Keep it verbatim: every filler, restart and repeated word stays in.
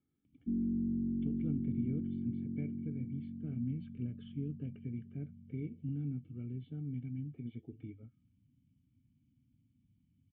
Tot l'anterior sense perdre de vista a més que l'acció d'acreditar té una naturalesa merament executiva.